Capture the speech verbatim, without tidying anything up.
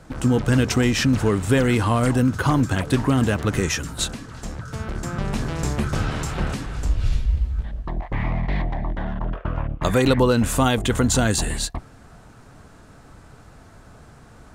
Optimal penetration for very hard and compacted ground applications. Available in five different sizes.